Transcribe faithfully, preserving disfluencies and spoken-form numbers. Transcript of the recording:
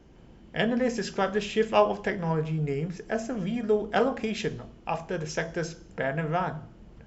Analysts described the shift out of technology names as A reallocation after the sector's banner run